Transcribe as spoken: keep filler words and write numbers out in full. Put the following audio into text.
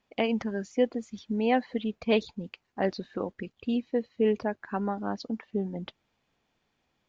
Er interessierte sich mehr für die Technik, also für Objektive, Filter, Kameras und Filmentwicklung.